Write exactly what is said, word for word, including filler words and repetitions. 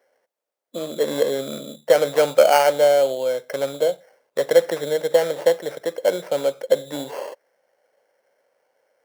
ال ال تعمل jump أعلى والكلام ده، يا تركّز إن أنت تعمل شكل فتتقل فما تأدّيش.